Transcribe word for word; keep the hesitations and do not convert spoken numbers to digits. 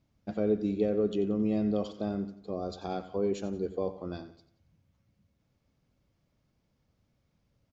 نفر دیگر را جلو می‌انداختند تا از حرف‌هایشان دفاع کنند.